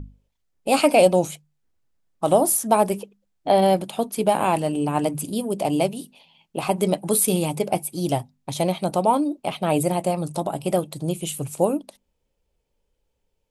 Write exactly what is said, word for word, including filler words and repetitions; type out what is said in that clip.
هي حاجة إضافي. خلاص بعد كده آه بتحطي بقى على ال- على الدقيق وتقلبي لحد ما بصي هي هتبقى تقيلة، عشان احنا طبعا احنا عايزينها تعمل طبقة كده وتتنفش في الفرن.